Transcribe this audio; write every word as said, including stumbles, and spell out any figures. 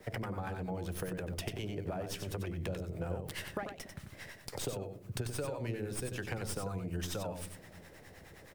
back in my mind, I'm always afraid that I'm taking advice from somebody who doesn't know. Right. So to sell, I mean, in a sense, you're kind of selling yourself